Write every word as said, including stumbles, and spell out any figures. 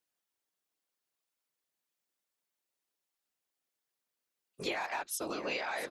Yeah, absolutely. I